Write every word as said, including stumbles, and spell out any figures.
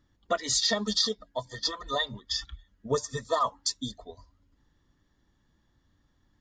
but his championship of the German language was without equal.